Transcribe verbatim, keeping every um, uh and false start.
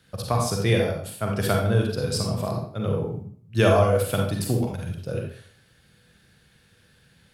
att passet är femtiofem minuter i sådana fall, än att göra femtiotvå minuter.